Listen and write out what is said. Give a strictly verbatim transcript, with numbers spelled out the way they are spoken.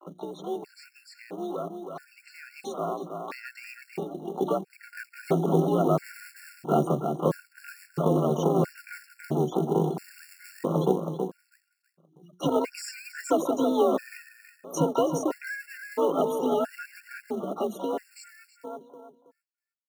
Tendensen